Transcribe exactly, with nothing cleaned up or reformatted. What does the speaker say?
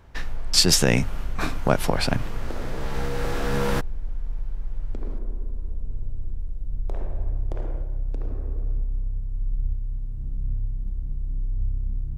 It's just a wet floor sign.